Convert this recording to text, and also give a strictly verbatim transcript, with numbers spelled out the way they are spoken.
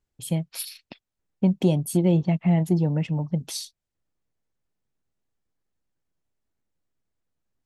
先先点击了一下，看看自己有没有什么问题。